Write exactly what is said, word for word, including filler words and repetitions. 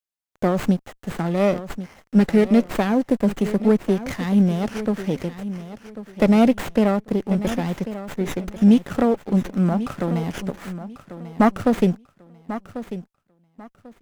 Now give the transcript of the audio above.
Das mit den Salaten. Man hört nicht selten, dass die so gut wie keinen Nährstoff haben. Die Ernährungsberaterin unterscheidet zwischen Mikro- und Makronährstoffen. Makro sind, Makro sind